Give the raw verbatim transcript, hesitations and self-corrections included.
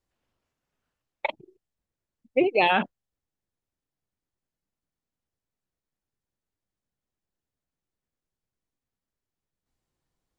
Mega.